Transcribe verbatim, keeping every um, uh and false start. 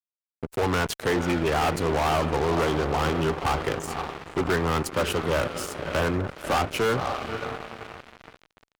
The format's crazy, the odds are wild, but we're ready to line your pockets. We bring on special guests Ben Frotscher,